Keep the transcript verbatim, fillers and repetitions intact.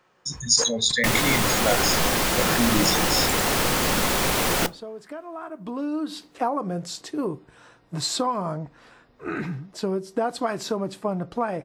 is constantly in flux for two reasons. So it's got a lot of blues elements too, the song. So it's that's why it's so much fun to play.